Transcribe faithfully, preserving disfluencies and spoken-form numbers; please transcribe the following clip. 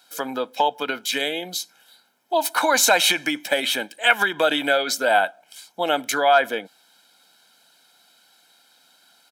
from the pulpit of James? Well, of course I should be patient. Everybody knows that when I'm driving.